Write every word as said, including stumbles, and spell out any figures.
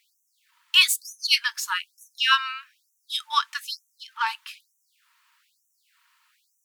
It's it looks like. Um, what does he eat like?